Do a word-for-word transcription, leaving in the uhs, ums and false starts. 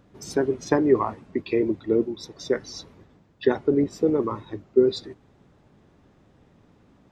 Seven Samurai became a global success. Japanese cinema had bursted.